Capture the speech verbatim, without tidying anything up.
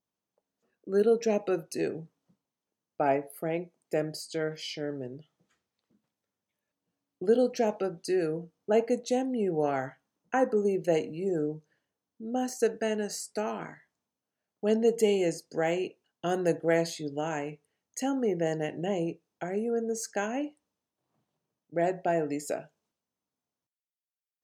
Little Drop of Dew by Frank Dempster Sherman. Little drop of dew, like a gem you are, I believe that you must have been a star. When the day is bright, on the grass you lie, tell me then at night, are you in the sky? Read by Lisa.